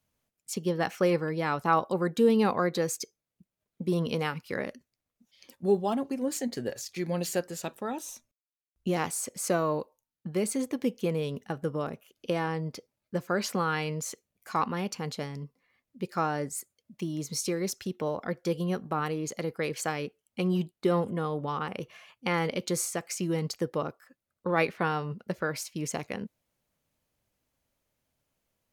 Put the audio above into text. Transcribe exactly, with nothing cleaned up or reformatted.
to give that flavor, yeah, without overdoing it or just being inaccurate. Well, why don't we listen to this? Do you want to set this up for us? Yes. So this is the beginning of the book, and the first lines caught my attention because these mysterious people are digging up bodies at a gravesite, and you don't know why. And it just sucks you into the book right from the first few seconds.